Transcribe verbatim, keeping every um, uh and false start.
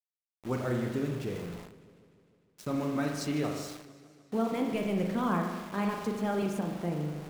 What are you doing, Jane? Someone might see us. Well then get in the car. I have to tell you something.